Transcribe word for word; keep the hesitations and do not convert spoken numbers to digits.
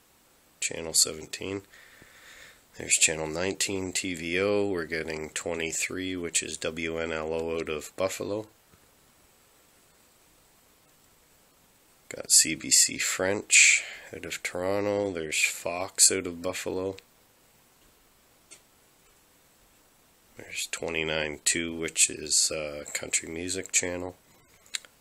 channel seventeen. There's channel nineteen, T V O. We're getting twenty-three, which is W N L O out of Buffalo. Got C B C French out of Toronto. There's Fox out of Buffalo. There's twenty-nine two, which is uh, country music channel.